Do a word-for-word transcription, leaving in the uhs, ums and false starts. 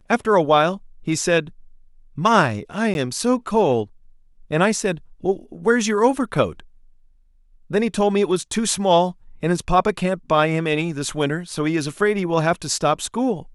After a while, he said, "My, I am so cold." And I said, "Well, where's your overcoat?" Then he told me it was too small, and his papa can't buy him any this winter, so he is afraid he will have to stop school.